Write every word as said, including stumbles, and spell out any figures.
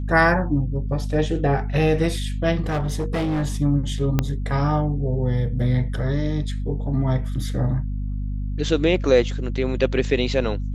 Claro, amigo, eu posso te ajudar. É, deixa eu te perguntar, você tem assim um estilo musical ou é bem eclético? Como é que funciona? Eu sou bem eclético, não tenho muita preferência não.